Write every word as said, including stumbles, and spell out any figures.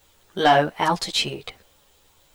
low altitude.